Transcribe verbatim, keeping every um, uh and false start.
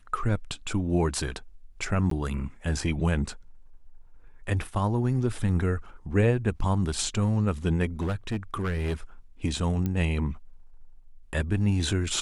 crept towards it, trembling as he went, and following the finger, read upon the stone of the neglected grave his own name, Ebenezer's